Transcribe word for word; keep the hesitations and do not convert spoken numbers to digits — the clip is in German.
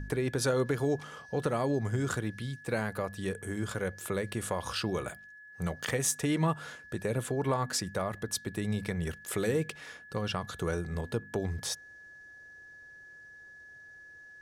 betrieben sollen bekommen oder auch um höhere Beiträge an die höheren Pflegefachschulen. Noch kein Thema. Bei dieser Vorlage sind die Arbeitsbedingungen in der Pflege. Da ist aktuell noch der Bund